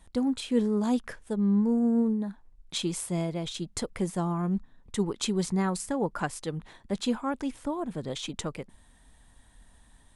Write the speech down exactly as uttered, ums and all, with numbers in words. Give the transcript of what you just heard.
"Don't you like the moon?" she said as she took his arm, to which she was now so accustomed that she hardly thought of it as she took it.